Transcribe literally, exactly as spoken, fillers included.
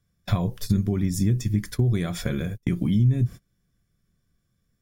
Das Haupt symbolisiert die Victoria-Fälle, die Ruine